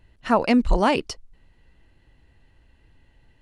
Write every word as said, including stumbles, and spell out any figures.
How impolite.